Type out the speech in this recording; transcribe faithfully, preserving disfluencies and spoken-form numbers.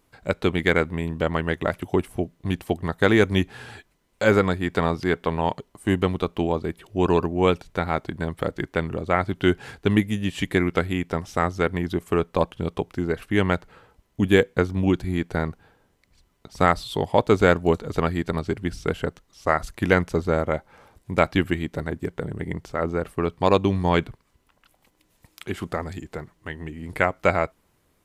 Ettől még eredményben majd meglátjuk, hogy fog, mit fognak elérni. Ezen a héten azért a főbemutató az egy horror volt, tehát hogy nem feltétlenül az átütő, de még így is sikerült a héten százezer néző fölött tartani a top tízes filmet. Ugye ez múlt héten százhuszonhatezer volt, ezen a héten azért visszaesett százkilencezerre, de hát jövő héten egyértelmű megint százezer fölött maradunk majd, és utána héten meg még inkább, tehát